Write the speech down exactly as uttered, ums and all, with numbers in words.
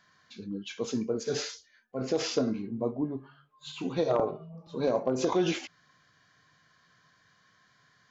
vermelho. Tipo assim, parecia, parecia sangue. Um bagulho surreal. Surreal. Parecia coisa de